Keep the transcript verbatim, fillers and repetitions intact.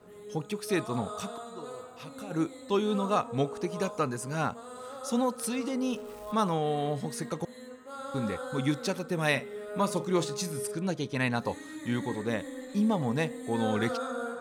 北極星との角度を測るというのが目的だったんですが、そのついでに、まあのー、せっかく組んでもう言っちゃった手前、まあ、測量して地図作んなきゃいけないなということで、今もねこの歴史